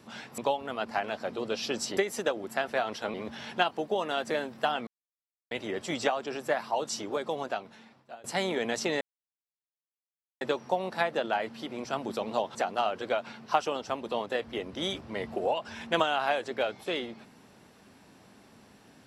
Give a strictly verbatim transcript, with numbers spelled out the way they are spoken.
成功，那么谈了很多的事情。这一次的午餐非常成功。那不过呢，这个当然媒体的聚焦就是在好几位共和党呃参议员呢，现在都公开的来批评川普总统，讲到了这个，他说呢，川普总统在贬低美国。那么还有这个最